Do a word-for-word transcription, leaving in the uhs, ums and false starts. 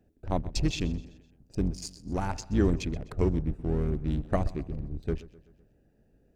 competition since last year when she got COVID before the CrossFit Games. And so she,